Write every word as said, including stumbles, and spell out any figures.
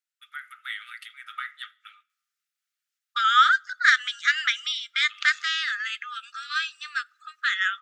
Tụi bạn bánh mì là kiểu như tụi bạn dọc đường. Có, tức là mình ăn bánh mì pate ở lề đường thôi, nhưng mà cũng không phải là